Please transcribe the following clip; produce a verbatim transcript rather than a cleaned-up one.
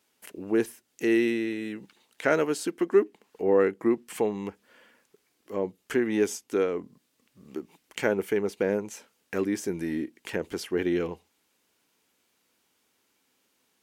with a kind of a super group or a group from uh, previous uh, kind of famous bands, at least in the campus radio